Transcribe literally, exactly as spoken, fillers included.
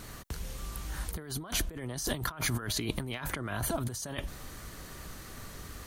There was much bitterness and controversy in the aftermath of the Senate